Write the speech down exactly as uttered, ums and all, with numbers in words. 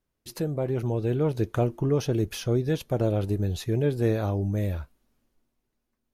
Existen varios modelos de cálculos elipsoides para las dimensiones de Haumea.